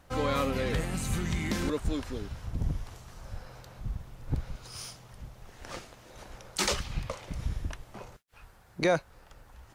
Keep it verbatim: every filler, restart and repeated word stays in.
Go out of there. What a flu flu. Go.